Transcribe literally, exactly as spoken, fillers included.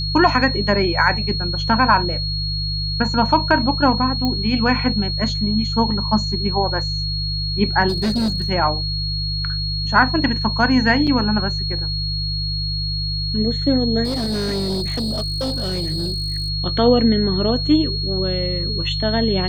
كله حاجات إدارية عادي جدًا، باشتغل على اللاب، بس بافكّر بُكرة وبعده ليه الواحد ما يبقاش ليه شغل خاص بيه هو بس، يبقى الbusiness بتاعه. مش عارفة أنتِ بتفكّري زيي والّا أنا بس كده؟ بُصّي والله أنا يعني باحب أكتر آه يعني أطوّر من مهاراتي و واشتغل يعني